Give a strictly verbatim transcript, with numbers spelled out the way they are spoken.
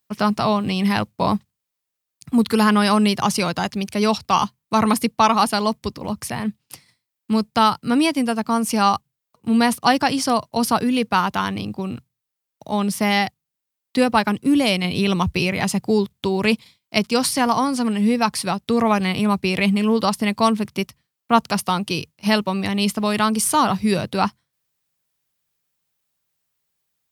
välttämättä ole niin helppoa. Mutta kyllähän noi on niitä asioita, että mitkä johtaa varmasti parhaaseen lopputulokseen. Mutta mä mietin tätä kans ja mun mielestä aika iso osa ylipäätään niin kun on se työpaikan yleinen ilmapiiri ja se kulttuuri. Että jos siellä on semmoinen hyväksyvä, turvallinen ilmapiiri, niin luultavasti ne konfliktit ratkaistaankin helpommin ja niistä voidaankin saada hyötyä.